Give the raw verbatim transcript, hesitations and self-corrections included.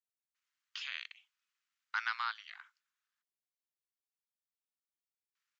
K. Anamalia.